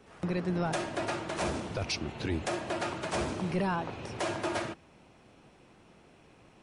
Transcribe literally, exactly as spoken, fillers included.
Grad dva. Tačno tri. Grad.